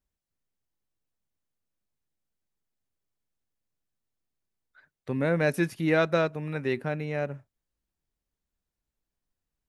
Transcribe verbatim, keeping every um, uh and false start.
तुम्हें मैसेज किया था, तुमने देखा नहीं यार।